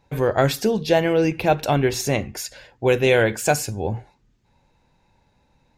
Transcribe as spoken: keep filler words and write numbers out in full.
however, are still generally kept under sinks, where they are accessible.